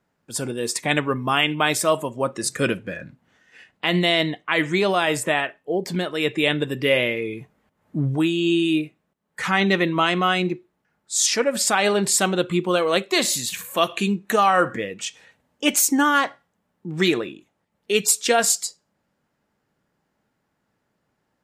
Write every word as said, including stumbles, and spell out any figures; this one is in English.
episode of this to kind of remind myself of what this could have been. And then I realized that ultimately at the end of the day, we kind of, in my mind, should have silenced some of the people that were like, this is fucking garbage. It's not really. It's just